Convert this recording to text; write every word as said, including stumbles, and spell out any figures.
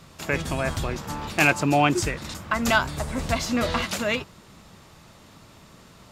Professional athlete, and it's a mindset. I'm not a professional athlete.